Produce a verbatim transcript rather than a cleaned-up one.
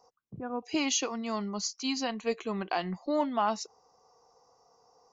Die Europäische Union muss diese Entwicklung mit einem hohen Maß